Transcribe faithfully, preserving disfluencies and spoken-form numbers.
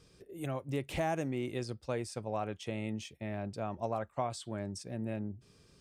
You know, the academy is a place of a lot of change and um, a lot of crosswinds. And then